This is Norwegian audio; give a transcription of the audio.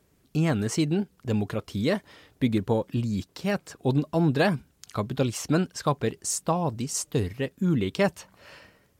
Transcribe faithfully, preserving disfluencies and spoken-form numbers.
ene siden, demokratiet, bygger på likhet, og den andre, kapitalismen, skaper stadig større ulikhet.